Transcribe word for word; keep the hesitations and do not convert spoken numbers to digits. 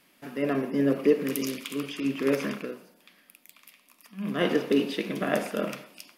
Then I'm gonna end up dipping it in blue cheese dressing because I don't like just baked chicken by itself.